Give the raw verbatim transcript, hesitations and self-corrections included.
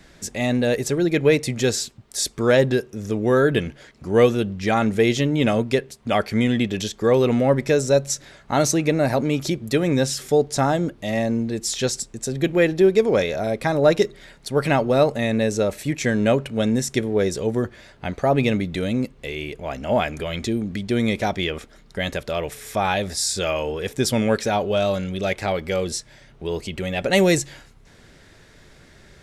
And uh, it's a really good way to just spread the word and grow the Johnvasion, you know, get our community to just grow a little more, because that's honestly going to help me keep doing this full time. And it's just, it's a good way to do a giveaway. I kind of like it. It's working out well. And as a future note, when this giveaway is over, I'm probably going to be doing a, well, I know I'm going to be doing a copy of Grand Theft Auto five. So if this one works out well and we like how it goes, we'll keep doing that. But anyways,